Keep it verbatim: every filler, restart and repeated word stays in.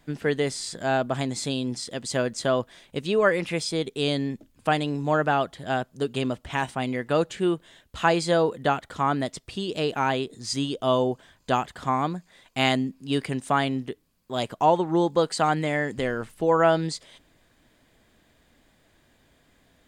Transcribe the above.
for this uh, behind-the-scenes episode. So if you are interested in finding more about uh, the game of Pathfinder, go to paizo dot com. That's P A I Z O dot com. And you can find like all the rule books on there, their forums.